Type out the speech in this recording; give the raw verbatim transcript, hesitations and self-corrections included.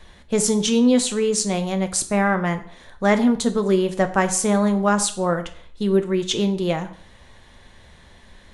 His ingenious reasoning and experiment led him to believe that by sailing westward, he would reach India.